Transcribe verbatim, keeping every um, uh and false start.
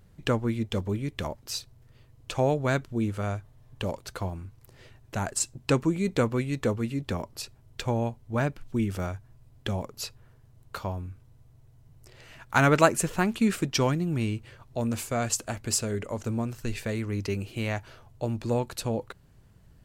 w w w dot tor web weaver dot com. That's w w w dot tor web weaver dot com. And I would like to thank you for joining me on the first episode of the monthly Fae reading here on Blog Talk.